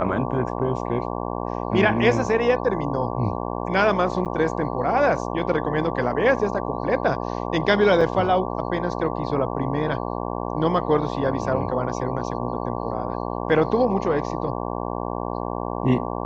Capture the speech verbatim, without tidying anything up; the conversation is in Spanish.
Amante de Express. Mira, esa serie ya terminó. Nada más son tres temporadas. Yo te recomiendo que la veas, ya está completa. En cambio, la de Fallout apenas creo que hizo la primera. No me acuerdo si ya avisaron que van a hacer una segunda temporada. Pero tuvo mucho éxito. Y